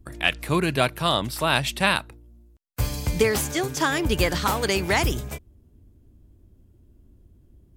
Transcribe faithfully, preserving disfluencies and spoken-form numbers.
at coda.com slash tap. There's still time to get holiday ready.